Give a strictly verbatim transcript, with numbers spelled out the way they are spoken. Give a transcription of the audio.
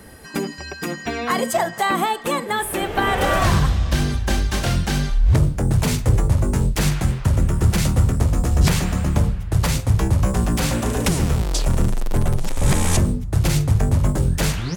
अरे चलता है क्या नौ से बारह,